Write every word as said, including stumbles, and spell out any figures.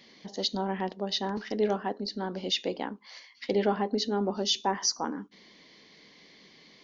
ازش ناراحت باشم خیلی راحت میتونم بهش بگم، خیلی راحت میتونم باهاش بحث کنم.